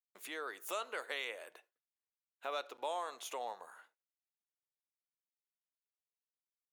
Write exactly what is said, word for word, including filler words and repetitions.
Fury, Thunderhead. How about the Barnstormer?